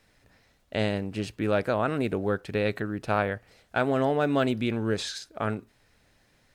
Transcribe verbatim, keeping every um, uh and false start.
and just be like, oh, I don't need to work today. I could retire. I want all my money being risked on